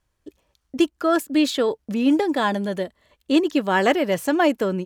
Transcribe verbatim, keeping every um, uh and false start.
"The Cosby show" വീണ്ടും കാണുന്നത് എനിക്ക് വളരെ രസമായി തോന്നി.